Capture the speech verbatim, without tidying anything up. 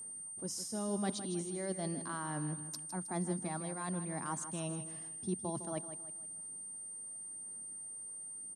was so much easier than um, our friends and family around when we were asking people for like